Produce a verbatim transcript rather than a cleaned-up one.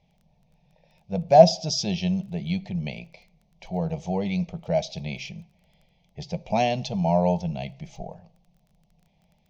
The best decision that you can make toward avoiding procrastination is to plan tomorrow the night before.